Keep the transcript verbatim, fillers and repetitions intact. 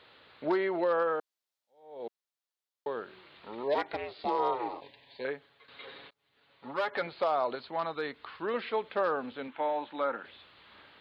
we were, oh, word, reconciled. See? Reconciled. It's one of the crucial terms in Paul's letters.